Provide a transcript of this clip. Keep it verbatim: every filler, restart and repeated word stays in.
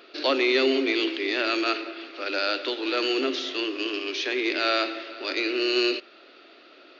ليوم القيامة فلا تظلم نفس شيئا وإن